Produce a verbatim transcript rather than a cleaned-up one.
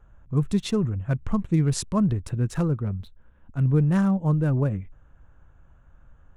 Both the children had promptly responded to the telegrams and were now on their way.